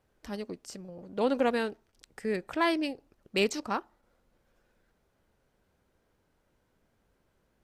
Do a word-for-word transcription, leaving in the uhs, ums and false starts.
다니고 있지 뭐. 너는 그러면 그 클라이밍 매주 가?